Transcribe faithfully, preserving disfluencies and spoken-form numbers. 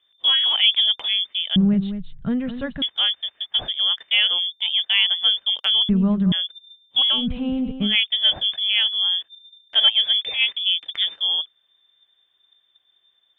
in which, which under circumstances bewilderment contained in